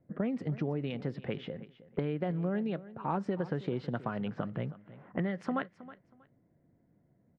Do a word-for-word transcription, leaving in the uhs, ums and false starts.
Brains enjoy the anticipation. They then learn the positive association of finding something, and then it's somewhat